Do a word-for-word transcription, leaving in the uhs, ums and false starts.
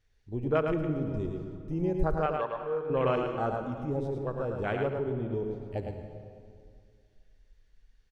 গুজরাটের বিরুদ্ধে তিনে থাকা লড়াই আজ ইতিহাসের পাতায় জায়গা করে নিল এক